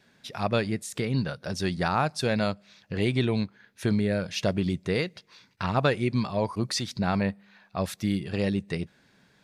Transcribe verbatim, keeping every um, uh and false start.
aber jetzt geändert. Also ja zu einer Regelung für mehr Stabilität, aber eben auch Rücksichtnahme auf die Realität.